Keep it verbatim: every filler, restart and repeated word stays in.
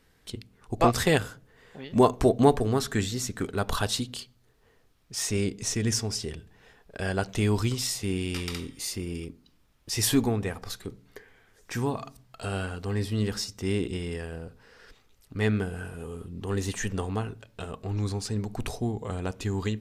Ok. Au Bah, contraire, oui. moi pour, moi, pour moi, ce que je dis, c'est que la pratique, c'est, c'est l'essentiel. Euh, la théorie, c'est, c'est, c'est secondaire parce que, tu vois, euh, dans les universités et euh, même euh, dans les études normales, euh, on nous enseigne beaucoup trop euh, la théorie